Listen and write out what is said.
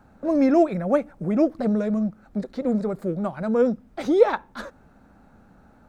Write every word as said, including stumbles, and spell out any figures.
มึงมีลูกอีกนะเว้ยอุ้ยลูกเต็มเลยมึงมึงคิดดูมึงจะเป็นฝูงหนอนนะมึงไอ้เหี้ย